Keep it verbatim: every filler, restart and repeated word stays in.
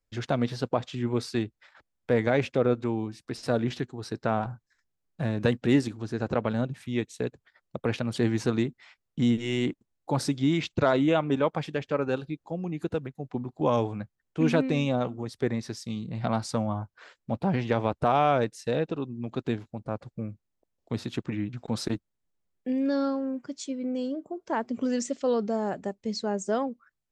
justamente essa parte de você pegar a história do especialista que você está, é, da empresa que você está trabalhando, enfim, etcétera, está prestando serviço ali, e conseguir extrair a melhor parte da história dela que comunica também com o público-alvo, né? Tu já Uhum. tem alguma experiência, assim, em relação à montagem de avatar, etcétera, ou nunca teve contato com, com esse tipo de, de conceito? Não, nunca tive nenhum contato. Inclusive, você falou da, da persuasão.